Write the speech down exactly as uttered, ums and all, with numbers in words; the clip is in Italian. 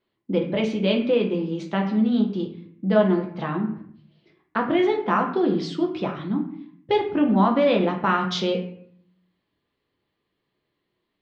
del presidente degli Stati Uniti Donald Trump, ha presentato il suo piano per promuovere la pace.